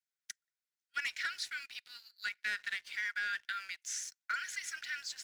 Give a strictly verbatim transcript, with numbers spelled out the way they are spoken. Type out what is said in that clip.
when it comes from people like that that I care about, um, it's honestly sometimes just